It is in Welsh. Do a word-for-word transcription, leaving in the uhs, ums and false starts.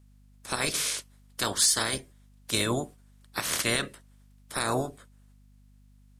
Paill, gawsai, giw, achub, pawb,